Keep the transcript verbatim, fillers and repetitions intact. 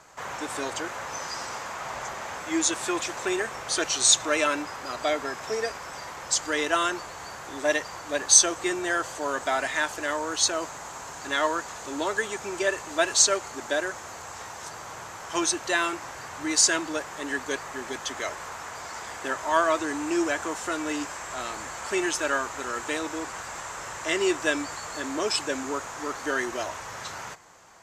the filter. Use a filter cleaner, such as spray-on uh, BioGuard Clean It. Spray it on, let it let it soak in there for about a half an hour or so, an hour. The longer you can get it, let it soak, the better. Hose it down, reassemble it, and you're good. You're good to go. There are other new eco-friendly um, cleaners that are that are available. Any of them, and most of them, work work very well.